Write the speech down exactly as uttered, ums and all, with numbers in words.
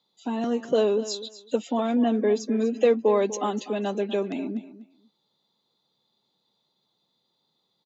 Finally closed, the forum members move their boards onto another domain.